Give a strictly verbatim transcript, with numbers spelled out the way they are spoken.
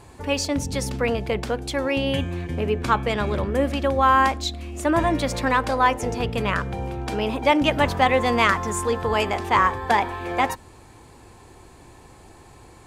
Patients just bring a good book to read, maybe pop in a little movie to watch. Some of them just turn out the lights and take a nap. I mean, it doesn't get much better than that to sleep away that fat, but that's